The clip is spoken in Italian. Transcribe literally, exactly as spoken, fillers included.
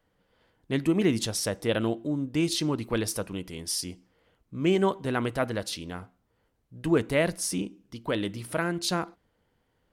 Nel duemiladiciassette erano un decimo di quelle statunitensi, meno della metà della Cina, due terzi di quelle di Francia